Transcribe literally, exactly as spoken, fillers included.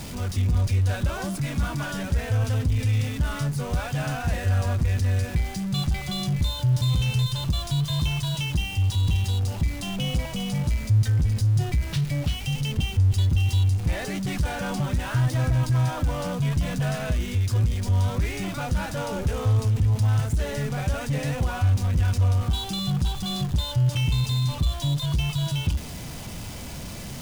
Motingo kita los que mama llavero lo nyirina so ada era wakene. Chikara moñaña ramawo gitienda ikunimo viva kadodo nyuma se badoje wa moñango.